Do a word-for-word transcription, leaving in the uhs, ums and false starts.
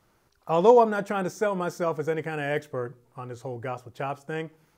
Although I'm not trying to sell myself as any kind of expert on this whole gospel chops thing,